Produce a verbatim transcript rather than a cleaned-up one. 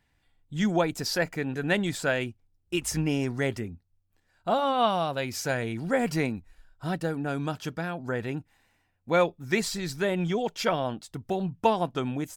You wait a second and then you say, it's near Reading. Ah, they say, Reading. I don't know much about Reading. Well, this is then your chance to bombard them with